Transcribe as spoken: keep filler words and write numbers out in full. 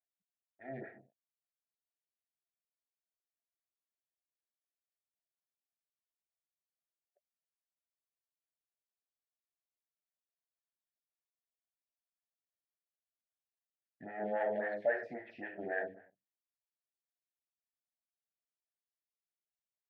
É. Não, mas faz sentido, né?